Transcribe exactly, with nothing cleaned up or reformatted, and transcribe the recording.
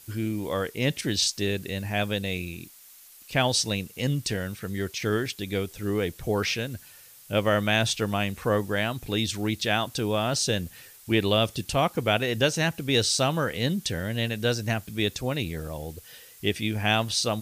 who are interested in having a counseling intern from your church to go through a portion of our mastermind program, please reach out to us, and we'd love to talk about it. It doesn't have to be a summer intern, and it doesn't have to be a twenty-year-old. If you have some